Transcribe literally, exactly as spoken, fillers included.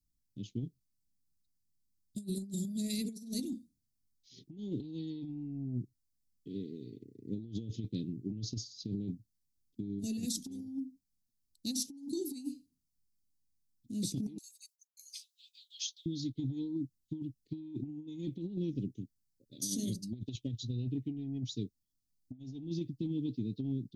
acho eu. Ele não é brasileiro? Não, ele é, é, é luso-africano. Eu não sei se ele é de... Olha, acho que não. Acho que nunca ouvi. Acho que nunca ouvi. Eu gosto de música dele porque nem é pela letra, porque certo. Há muitas partes da letra que eu nem, nem percebo. Mas a música tem uma batida tão,